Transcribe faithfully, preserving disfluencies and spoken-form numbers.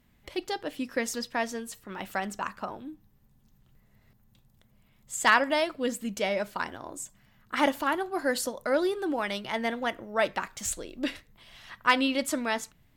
Picked up a few Christmas presents from my friends back home. Saturday was the day of finals. I had a final rehearsal early in the morning and then went right back to sleep. I needed some rest